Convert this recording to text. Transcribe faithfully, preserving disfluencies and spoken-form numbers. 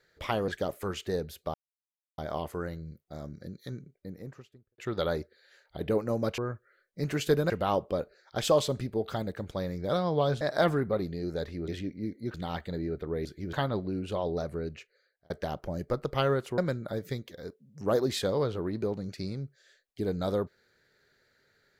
Pirates got first dibs by, by offering um, an, an, an interesting picture that I, I don't know much interested in it about, but I saw some people kind of complaining that, oh, well, everybody knew that he was you, you, you're not going to be with the Rays. He was kind of lose all leverage at that point, but the Pirates were him, and I think uh, rightly so as a rebuilding team, get another